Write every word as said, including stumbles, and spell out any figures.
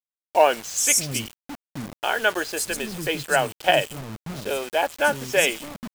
on sixty. Our number system is based around ten, so that's not to say